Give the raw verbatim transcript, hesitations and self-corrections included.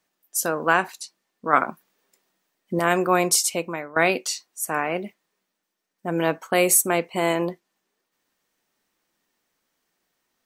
So left, wrong. And now I'm going to take my right side. I'm going to place my pin